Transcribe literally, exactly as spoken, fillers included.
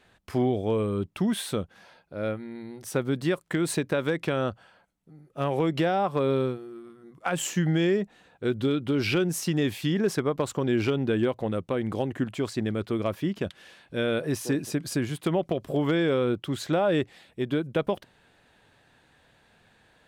pour euh, tous. Euh, ça veut dire que c'est avec un, un regard euh, assumé de, de jeunes cinéphiles. C'est pas parce qu'on est jeune d'ailleurs qu'on n'a pas une grande culture cinématographique. Euh, et c'est, c'est, c'est justement pour prouver euh, tout cela et, et de, d'apporter